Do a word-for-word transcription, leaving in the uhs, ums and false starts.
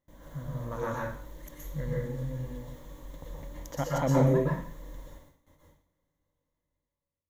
ราคาชาบู